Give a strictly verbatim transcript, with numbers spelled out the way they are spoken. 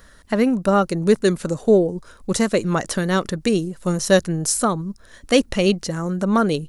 Having bargained with them for the haul, whatever it might turn out to be, for a certain sum, they paid down the money,